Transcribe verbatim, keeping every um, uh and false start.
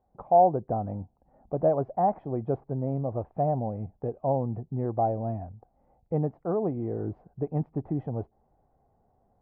called it Dunning, but that was actually just the name of a family that owned nearby land. In its early years, the institution was